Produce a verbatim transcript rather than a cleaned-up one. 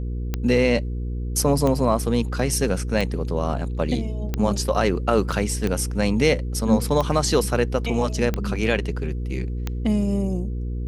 で、そもそもその遊びに回数が少ないってことは、やっぱり友達と会う、会う回数が少ないんで、その、その話をされた友達がやっぱ限られてくるっていう